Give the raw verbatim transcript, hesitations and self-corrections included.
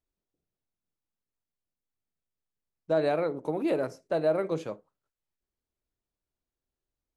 Dale, arran- como quieras. Dale, arranco yo.